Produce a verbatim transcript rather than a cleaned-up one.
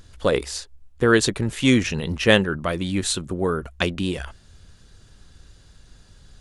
place, there is a confusion engendered by the use of the word idea.